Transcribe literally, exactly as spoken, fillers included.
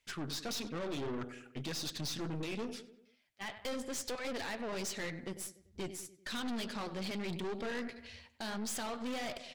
which we were discussing earlier, I guess is considered a native? That is the story that I've always heard. It's it's commonly called the Henry Dulberg um, salvia.